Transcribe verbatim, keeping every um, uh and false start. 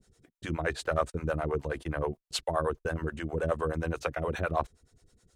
do my stuff, and then I would like, you know, spar with them or do whatever. And then it's like I would head off